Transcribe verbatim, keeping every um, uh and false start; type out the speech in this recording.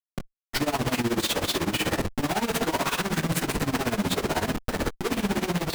Well, he was sausage, and now I've got one hundred fifty grams of that. What do you mean